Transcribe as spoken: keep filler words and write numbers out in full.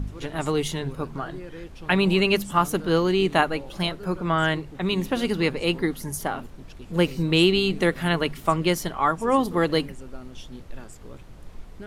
an evolution in Pokemon. I mean, do you think it's a possibility that, like, plant Pokemon, I mean, especially because we have egg groups and stuff, like, maybe they're kind of like fungus in our world, where, like,